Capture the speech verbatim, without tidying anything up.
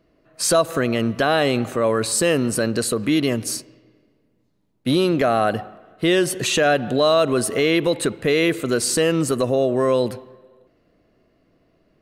suffering and dying for our sins and disobedience. Being God, His shed blood was able to pay for the sins of the whole world.